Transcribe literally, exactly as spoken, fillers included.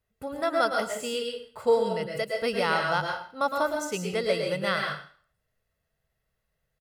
ꯄꯨꯝꯅꯃꯛ ꯑꯁꯤ ꯈꯣꯡꯅ ꯆꯠꯄ ꯌꯥꯕ ꯃꯐꯝꯁꯤꯡꯗ ꯂꯩꯕꯅ